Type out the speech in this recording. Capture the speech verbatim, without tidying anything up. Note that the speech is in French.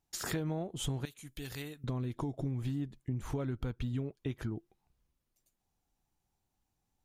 Les excréments sont récupérés dans les cocons vides une fois le papillon éclos.